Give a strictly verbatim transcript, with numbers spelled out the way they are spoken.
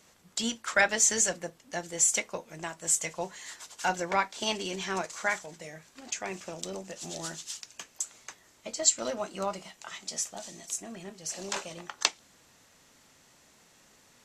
deep crevices of the of the stickle, or not the stickle, of the rock candy and how it crackled there. I'm going to try and put a little bit more. I just really want you all to get, I'm just loving that snowman. I'm just going to look at him.